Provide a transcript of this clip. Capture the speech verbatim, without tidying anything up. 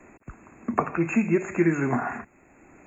подключи детский режим